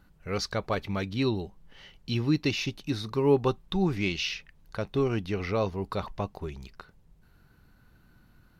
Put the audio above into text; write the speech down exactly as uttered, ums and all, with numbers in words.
раскопать могилу и вытащить из гроба ту вещь, которую держал в руках покойник.